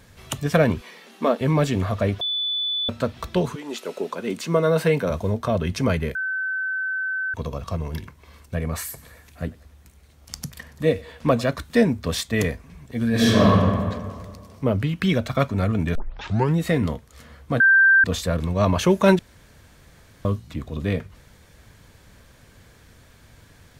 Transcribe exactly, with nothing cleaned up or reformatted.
で、さらに、まあ、閻魔人の破壊アタックと封印主の効果でいちまんななせんえん以下がこのカードいちまいでことが可能になります。はい。で、まあ、弱点としてエグゼション、まあ、ビーピー が高くなるんでにせんの、まあ、としてあるのが、まあ、召喚っていうことで、